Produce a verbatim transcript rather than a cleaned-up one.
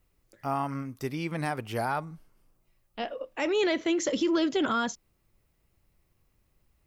Um, did he even have a job? Uh, I mean, I think so. He lived in Austin.